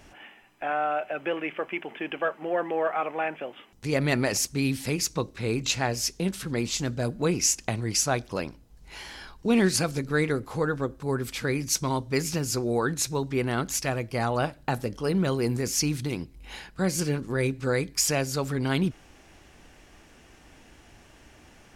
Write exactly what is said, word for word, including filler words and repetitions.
uh, ability for people to divert more and more out of landfills. The M M S B Facebook page has information about waste and recycling. Winners of the Greater Quarterbrook Board of Trade Small Business Awards will be announced at a gala at the Glyn Mill Inn this evening. President Ray Brake says over ninety